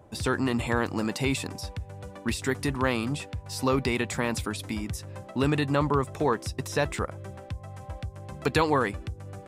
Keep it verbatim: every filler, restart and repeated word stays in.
certain inherent limitations: restricted range, slow data transfer speeds, limited number of ports, et cetera. But don't worry,